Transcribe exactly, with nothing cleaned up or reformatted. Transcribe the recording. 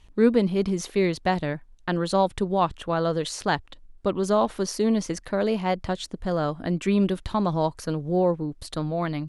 Reuben hid his fears better, and resolved to watch while others slept, but was off as soon as his curly head touched the pillow, and dreamed of tomahawks and war whoops till morning.